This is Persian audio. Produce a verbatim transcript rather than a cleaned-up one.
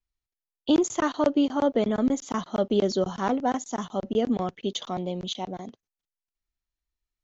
این سحابیها به نام سحابی زحل و سحابی مارپیچ خوانده میشوند.